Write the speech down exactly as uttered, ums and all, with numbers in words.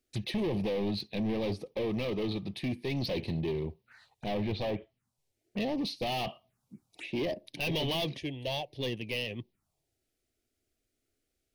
to two of those and realized, oh no, those are the two things I can do. And I was just like, yeah, I'll just stop. Shit. I'm allowed to not play the game.